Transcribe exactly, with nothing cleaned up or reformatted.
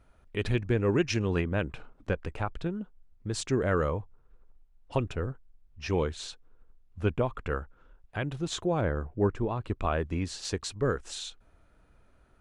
It had been originally meant that the captain, Mister Arrow, Hunter, Joyce, the doctor, and the squire were to occupy these six berths.